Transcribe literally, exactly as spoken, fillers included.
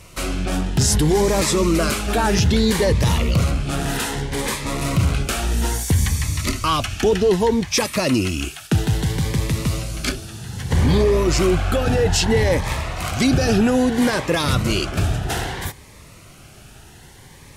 S dôrazom na každý detail. A po dlhom čakaní môžu konečne vybehnúť na trávnik.